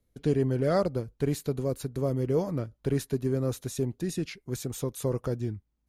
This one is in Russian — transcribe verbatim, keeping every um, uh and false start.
четыре миллиарда триста двадцать два миллиона триста девяносто семь тысяч восемьсот сорок один.